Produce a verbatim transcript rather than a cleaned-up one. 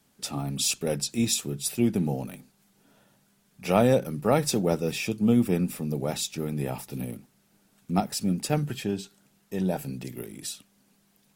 time spreads eastwards through the morning. Drier and brighter weather should move in from the west during the afternoon. Maximum temperatures eleven degrees.